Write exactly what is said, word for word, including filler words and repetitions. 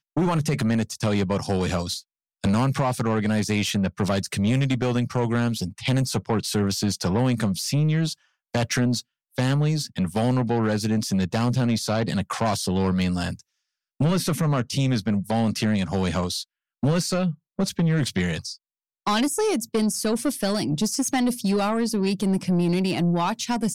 We want to take a minute to tell you about Holy House, a nonprofit organization that provides community building programs and tenant support services to low-income seniors, veterans, families, and vulnerable residents in the downtown east side and across the lower mainland. Melissa from our team has been volunteering at Holy House. Melissa, what's been your experience? Honestly, it's been so fulfilling just to spend a few hours a week in the community and watch how the